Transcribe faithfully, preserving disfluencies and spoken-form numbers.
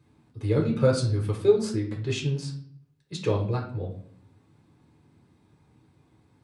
The only person who fulfills the conditions is John Blackmore.